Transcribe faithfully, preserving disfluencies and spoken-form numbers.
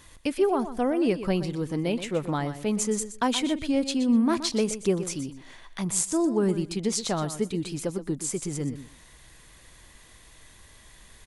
If you are thoroughly acquainted with the nature of my offences, I should appear to you much less guilty, and still worthy to discharge the duties of a good citizen.